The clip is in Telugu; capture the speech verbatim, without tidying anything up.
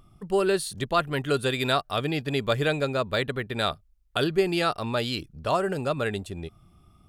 పోలీస్ డిపార్ట్మెంట్లో జరిగిన అవినీతిని బహిరంగంగా బయటపెట్టిన అల్బేనియా అమ్మాయి దారుణంగా మరణించింది.